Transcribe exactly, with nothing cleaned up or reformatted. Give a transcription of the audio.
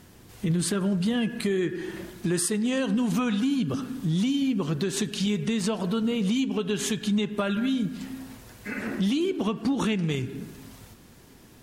Et nous savons bien que le Seigneur nous veut libres, libres de ce qui est désordonné, libres de ce qui n'est pas lui, libres pour aimer.